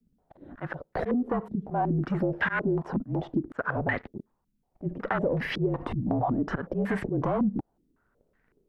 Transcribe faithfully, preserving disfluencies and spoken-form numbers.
einfach grundsätzlich mal mit diesen Farben zum Einstieg zu arbeiten. Es geht also um vier Typen heute. Dieses Modell